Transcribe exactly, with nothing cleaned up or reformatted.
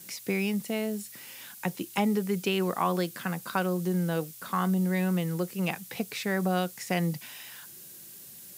experiences. At the end of the day, we're all like kind of cuddled in the common room and looking at picture books. And